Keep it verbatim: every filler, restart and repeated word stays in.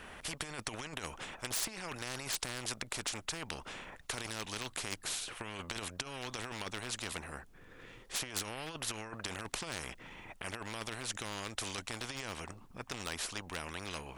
Peep in at the window and see how Nanny stands at the kitchen table, cutting out little cakes from a bit of dough that her mother has given her. She is all absorbed in her play, and her mother has gone to look into the oven at the nicely browning loaves.